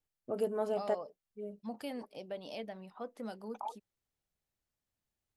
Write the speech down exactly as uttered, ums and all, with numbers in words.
وجهة نظر تانية. اه، ممكن بني ادم يحط مجهود كبير